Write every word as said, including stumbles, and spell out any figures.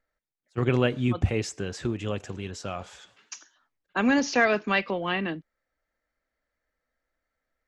So we're going to let you pace this. Who would you like to lead us off? I'm going to start with Michael Winan.